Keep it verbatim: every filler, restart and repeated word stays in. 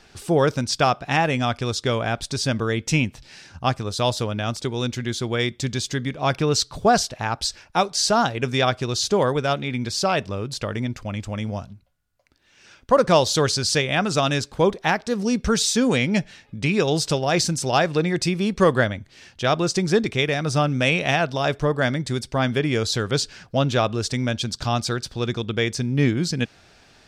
Fourth, and stop adding Oculus Go apps December eighteenth. Oculus also announced it will introduce a way to distribute Oculus Quest apps outside of the Oculus Store without needing to sideload starting in twenty twenty-one. Protocol sources say Amazon is, quote, actively pursuing deals to license live linear T V programming. Job listings indicate Amazon may add live programming to its Prime Video service. One job listing mentions concerts, political debates, and news. And it